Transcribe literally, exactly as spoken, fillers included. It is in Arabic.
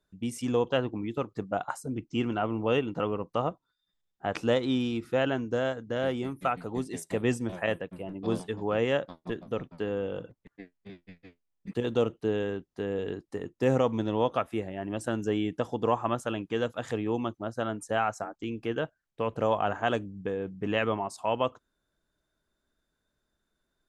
البي سي اللي هو بتاعت الكمبيوتر بتبقى احسن بكتير من العاب الموبايل. انت لو جربتها هتلاقي فعلا ده ده ينفع كجزء اسكابيزم في حياتك، يعني جزء هواية تقدر ت... تقدر ت... ت... ت- تهرب من الواقع فيها. يعني مثلا زي تاخد راحة مثلا كده في آخر يومك، مثلا ساعة ساعتين كده، تقعد تروق على حالك ب... بلعبة مع أصحابك.